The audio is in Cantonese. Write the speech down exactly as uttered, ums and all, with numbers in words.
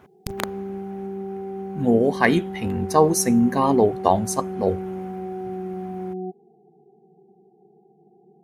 我喺坪洲聖嘉路盪失路